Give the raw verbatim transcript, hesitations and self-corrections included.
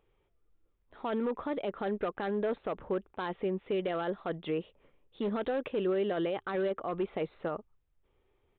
সন্মুখত এখন প্ৰকাণ্ড ছফুট পাঁচ ইঞ্চিৰ দেৱাল সদৃশ সিহঁতৰ খেলুৱৈ ললে আৰু এক অবিশ্বাস্য